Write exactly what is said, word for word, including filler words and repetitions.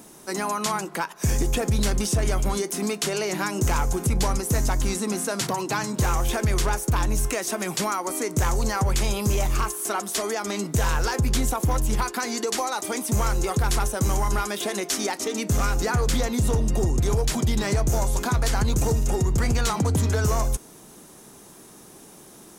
Anya wanwanka itwa binya bi sha ya ho yetimi kele hanga koti bo me search accuse me some tonganja hwe me rasta ni scare hwe me ho a wo say da wonya wo him me hustle I'm sorry I'm in da life begins at forty how can you the ball at twenty-one the okasa sem no wamra me hwe na chi a cheni plan ya obi ani zongo the wo kudi na your boss ka be da ni konko we bringing lambo to the lot